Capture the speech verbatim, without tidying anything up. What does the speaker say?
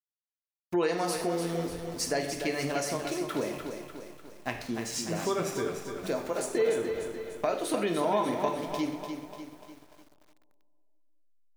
problemas com cidade pequena em relação a quem tu é aqui nessa cidade. Forasteiro. Tu é um forasteiro. Qual é o teu sobrenome? Qual que...